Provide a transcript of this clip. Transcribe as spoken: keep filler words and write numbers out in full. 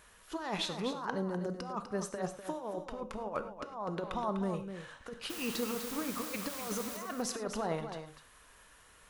Flash of lightning in the darkness, their full purport dawned upon me. The key to the three great doors of the atmosphere plant.